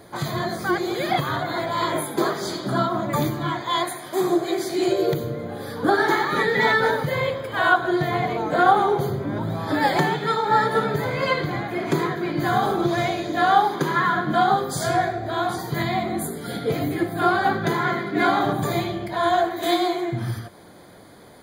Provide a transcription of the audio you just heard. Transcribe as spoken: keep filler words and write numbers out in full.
If you thought about it, no, think